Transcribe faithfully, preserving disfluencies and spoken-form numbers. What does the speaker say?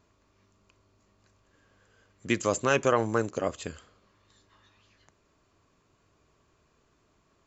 битва снайпером в майнкрафте